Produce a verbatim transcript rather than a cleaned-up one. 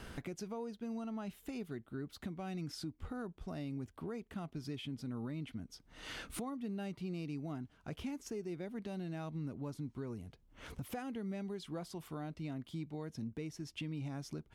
Rockets have always been one of my favorite groups, combining superb playing with great compositions and arrangements. Formed in nineteen eighty-one, I can't say they've ever done an album that wasn't brilliant. The founder members, Russell Ferrante on keyboards and bassist Jimmy Haslip,